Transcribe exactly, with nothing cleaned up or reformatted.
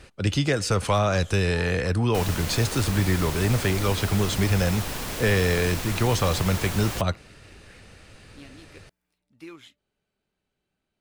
Og det gik altså fra, at, øh, at udover at det blev testet, så blev det lukket ind og fik ikke lov til at komme ud og smitte hinanden. Øh, det gjorde så også, at man fik nedbragt